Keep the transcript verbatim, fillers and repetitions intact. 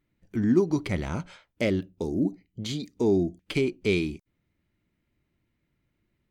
Logokala, L O G O K A.